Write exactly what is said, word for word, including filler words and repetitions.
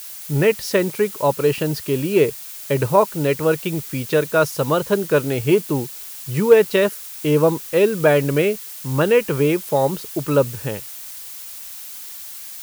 Net centric operations के लिए ad hoc networking feature का समर्थन करने हेतु यूएचएफ़ एवं एल बैंड में मनेट वेवफ़ॉर्म्स उपलब्ध हैं।